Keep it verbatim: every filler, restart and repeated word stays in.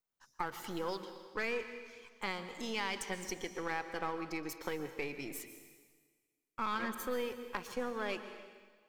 our field, right? And E I tends to get the rap that all we do is play with babies. Honestly, I feel like